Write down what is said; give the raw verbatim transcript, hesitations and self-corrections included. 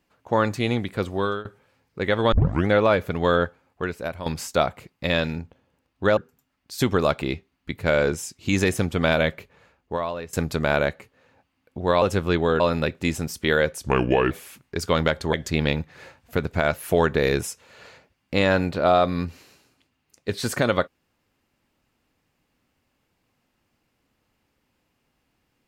quarantining because we're like everyone's living their life and we're we're just at home stuck. And we're super lucky because he's asymptomatic. We're all asymptomatic. We're relatively we're all in like decent spirits. My wife is going back to work teaming for the past four days, and um, it's just kind of a